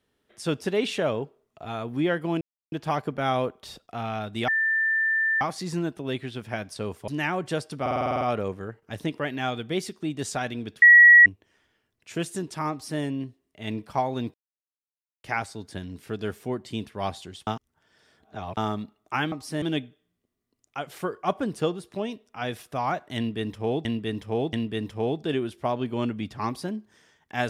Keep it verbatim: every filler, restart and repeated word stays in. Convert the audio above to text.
So today's show, uh, we are going to talk about uh, the offseason that the Lakers have had so far. It's now just about over. I think right now they're basically deciding between Tristan Thompson and Colin Castleton for their fourteenth roster spot. Um, I'm gonna for up until this point, I've thought and been told and been told and been told that it was probably going to be Thompson as